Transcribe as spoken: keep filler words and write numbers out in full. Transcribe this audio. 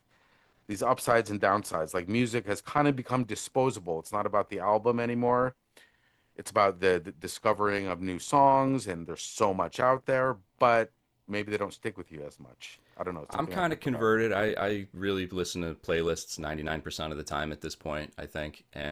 these upsides and downsides. Like music has kind of become disposable. It's not about the album anymore. It's about the, the discovering of new songs, and there's so much out there, but maybe they don't stick with you as much. I don't know. I'm kind of converted. I, I really listen to playlists ninety-nine percent of the time at this point, I think. And